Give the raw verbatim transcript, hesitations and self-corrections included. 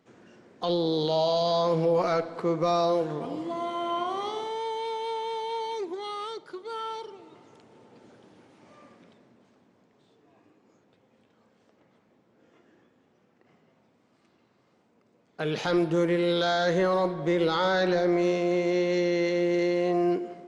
الله أكبر الله أكبر. الحمد لله رب العالمين.